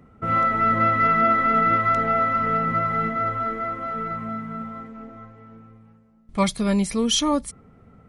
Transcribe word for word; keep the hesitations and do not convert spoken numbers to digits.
Poštovani slušaoci,